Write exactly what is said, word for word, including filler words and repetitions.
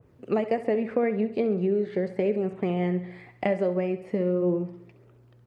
like I said before, you can use your savings plan as a way to